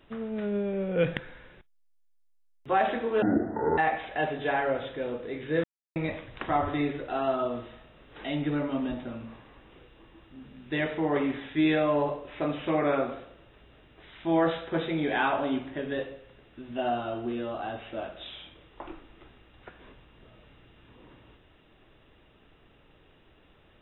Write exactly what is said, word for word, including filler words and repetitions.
Uh, bicycle wheel acts as a gyroscope, exhibiting properties of angular momentum. Therefore, you feel some sort of force pushing you out when you pivot the wheel as such.